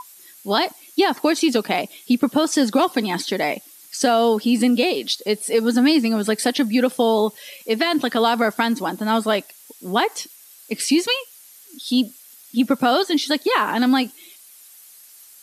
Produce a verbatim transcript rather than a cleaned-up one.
What? Yeah, of course he's okay. He proposed to his girlfriend yesterday. So he's engaged. It's It was amazing. It was like such a beautiful event. Like a lot of our friends went. And I was like, what? Excuse me? He he proposed? And she's like, yeah. And I'm like,